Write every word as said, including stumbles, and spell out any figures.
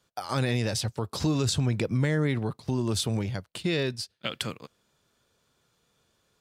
on any of that stuff. We're clueless when we get married. We're clueless when we have kids. Oh, totally.